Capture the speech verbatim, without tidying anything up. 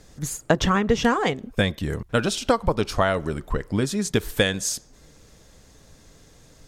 a time to shine. Thank you. Now, just to talk about the trial really quick, Lizzie's defense